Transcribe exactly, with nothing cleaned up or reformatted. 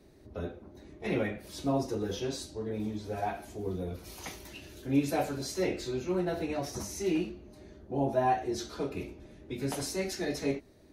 But anyway, smells delicious. We're going to use that for the, going to use that for the steak. So there's really nothing else to see while that is cooking, because the steak's going to take